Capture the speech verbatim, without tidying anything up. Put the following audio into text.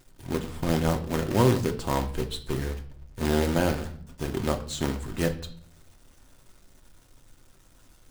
were to find out what it was that Tom Phipps feared in any manner that they would not soon forget.